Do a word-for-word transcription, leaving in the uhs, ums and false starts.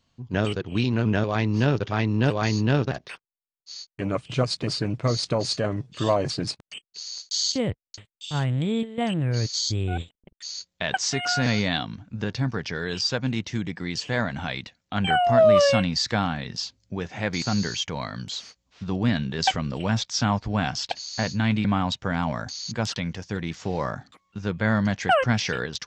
Know that we know no I know that I know I know that. Enough justice in postal stamp prices. Shit, I need energy. At six A M, the temperature is seventy-two degrees Fahrenheit, under partly sunny skies, with heavy thunderstorms. The wind is from the west-southwest, at ninety miles per hour, gusting to thirty-four. The barometric pressure is